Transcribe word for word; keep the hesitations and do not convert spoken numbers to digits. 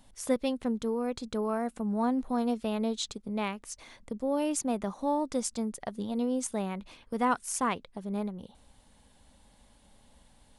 Slipping from door to door, from one point of vantage to the next, the boys made the whole distance of the enemy's land without sight of an enemy.